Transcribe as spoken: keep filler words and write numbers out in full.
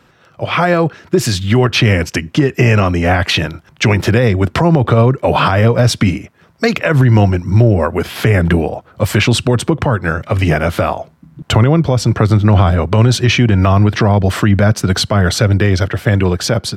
Ohio, this is your chance to get in on the action. Join today with promo code Ohio S B. Make every moment more with FanDuel, official sportsbook partner of the N F L. twenty-one plus and present in Ohio. Bonus issued in non-withdrawable free bets that expire seven days after FanDuel accepts.